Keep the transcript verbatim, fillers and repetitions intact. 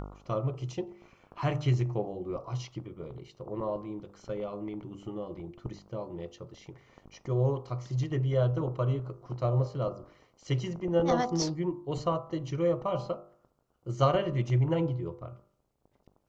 kurtarmak için herkesi kovalıyor. Aç gibi böyle işte. Onu alayım da kısayı almayayım da uzunu alayım. Turisti almaya çalışayım. Çünkü o taksici de bir yerde o parayı kurtarması lazım. sekiz bin liranın altında Evet. o gün o saatte ciro yaparsa zarar ediyor. Cebinden gidiyor para.